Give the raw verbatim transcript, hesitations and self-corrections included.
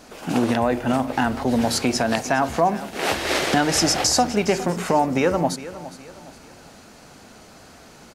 we're going to open up and pull the mosquito net out from. Now this is subtly different from the other mosquito.